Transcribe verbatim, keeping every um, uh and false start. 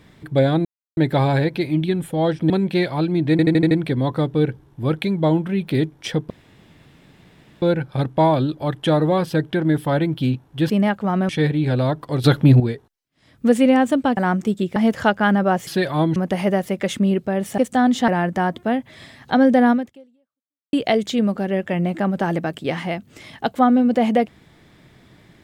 बयान में कहा है कि इंडियन फौज ने यमन के आलमी दिन, दिन के मौका पर वर्किंग बाउंड्री के छप पर हरपाल और चारवाह सेक्टर में फायरिंग की, जिससे अक़वाम शहरी हलाक और जख्मी हुए। वज़ीर आज़म पाक सलामती की काहिद खाकान अब्बासी से आम मुत्तहिदा से कश्मीर पर पाकिस्तान करारदाद पर अमल दरामद के लिए एलची मुकर्रर करने का मुतालबा किया है। अक़वाम मुत्तहिदा